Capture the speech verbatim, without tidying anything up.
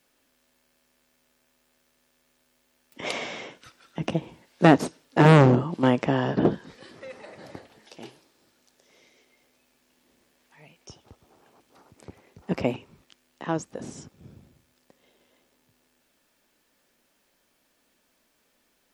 Okay, that's, oh my God. Okay. All right. Okay, how's this?